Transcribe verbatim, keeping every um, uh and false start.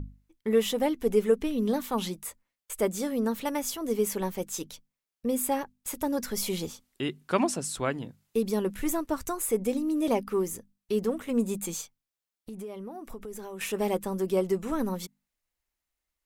Le cheval peut développer une lymphangite, c'est-à-dire une inflammation des vaisseaux lymphatiques. Mais ça, c'est un autre sujet. Et comment ça se soigne ? Eh bien, le plus important, c'est d'éliminer la cause, et donc l'humidité. Idéalement, on proposera au cheval atteint de gale de boue un environnement